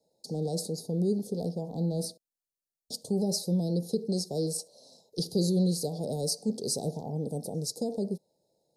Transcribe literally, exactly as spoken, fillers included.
mein Leistungsvermögen vielleicht auch anders. Ich tue was für meine Fitness, weil es, ich persönlich sage, ja, ist gut, ist einfach auch ein ganz anderes Körpergefühl.